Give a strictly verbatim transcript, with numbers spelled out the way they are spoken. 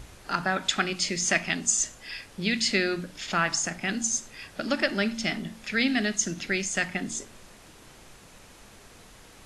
about twenty-two seconds. YouTube, five seconds. But look at LinkedIn, three minutes and three seconds.